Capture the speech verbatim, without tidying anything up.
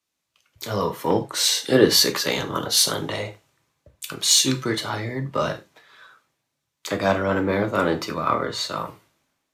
Hello, folks. It is six a m on a Sunday. I'm super tired, but I gotta run a marathon in two hours, so